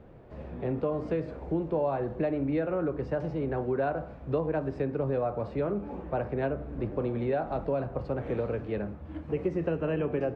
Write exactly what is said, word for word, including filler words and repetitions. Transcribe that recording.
Entonces, junto al Plan Invierno, lo que se hace es inaugurar dos grandes centros de evacuación para generar disponibilidad a todas las personas que lo requieran. ¿De qué se tratará el operativo?